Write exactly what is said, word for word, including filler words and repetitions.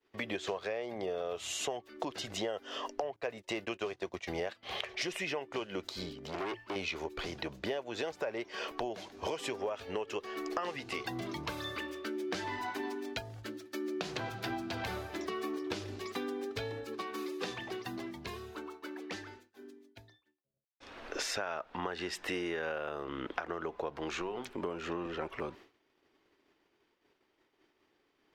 de son règne, son quotidien en qualité d'autorité coutumière. Je suis Jean-Claude Loki et je vous prie de bien vous installer pour recevoir notre invité. Sa Majesté euh, Arnaud Lokwa, bonjour. Bonjour Jean-Claude.